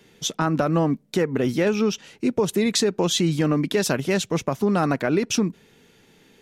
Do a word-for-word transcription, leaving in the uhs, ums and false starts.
Αντανόμ και Μπρεγέζους υποστήριξε πως οι υγειονομικές αρχές προσπαθούν να ανακαλύψουν